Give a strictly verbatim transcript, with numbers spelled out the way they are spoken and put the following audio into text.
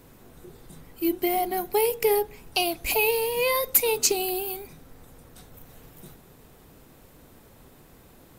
You better wake up and pay attention.